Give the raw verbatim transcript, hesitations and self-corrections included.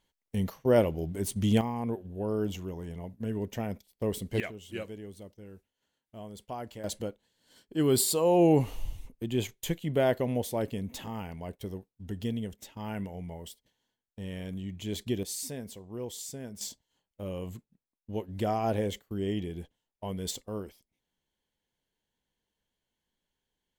incredible. It's beyond words, really. You know, maybe we'll try and throw some pictures yep, and yep. videos up there on this podcast, but it was so, it just took you back almost like in time, like to the beginning of time almost. And you just get a sense, a real sense of what God has created on this earth.